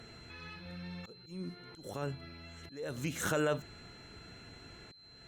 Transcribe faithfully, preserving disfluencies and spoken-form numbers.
האם תוכל להביא חלב